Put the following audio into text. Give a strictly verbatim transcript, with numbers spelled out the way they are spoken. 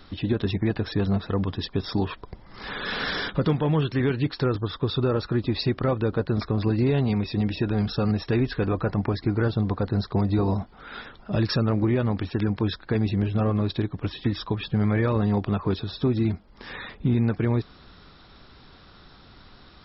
Речь идет о секретах, связанных с работой спецслужб. О том, поможет ли вердикт Страсбургского суда раскрытию всей правды о катынском злодеянии, мы сегодня беседуем с Анной Ставицкой, адвокатом польских граждан по катынскому делу, Александром Гурьяновым, председателем Польской комиссии Международного историко-просветительского общества «Мемориал», на него находится в студии, и на прямой